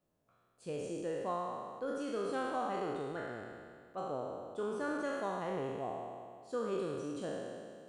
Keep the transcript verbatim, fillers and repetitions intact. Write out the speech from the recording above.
且是對方都知道雙方喺度做乜嘢，不過重心則放喺美國。蘇喜仲指出，